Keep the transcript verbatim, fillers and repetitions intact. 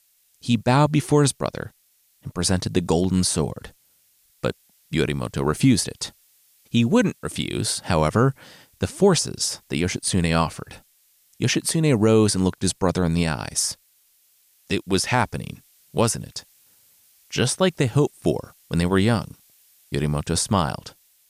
He bowed before his brother and presented the golden sword, but Yorimoto refused it. He wouldn't refuse, however, the forces that Yoshitsune offered. Yoshitsune rose and looked his brother in the eyes. It was happening, wasn't it? Just like they hoped for when they were young. Yorimoto smiled.